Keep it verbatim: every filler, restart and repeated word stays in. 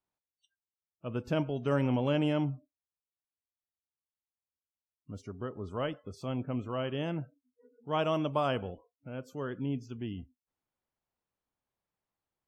of the temple during the millennium. Mister Britt was right. The sun comes right in, right on the Bible. That's where it needs to be.